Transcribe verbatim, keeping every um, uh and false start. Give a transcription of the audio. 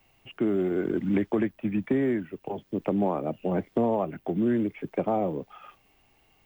Parce que les collectivités, je pense notamment à la Provence Nord, à la commune, et cetera,